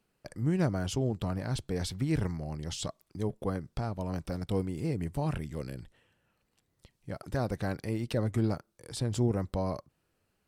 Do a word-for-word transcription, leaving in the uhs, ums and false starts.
Mynämäen suuntaan ja S P S Virmoon, jossa joukkueen päävalmentajana toimii Eemi Varjonen. Ja täältäkään ei ikävä kyllä sen suurempaa